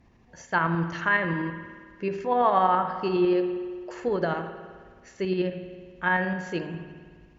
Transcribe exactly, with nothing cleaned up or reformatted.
some time before he could see anything.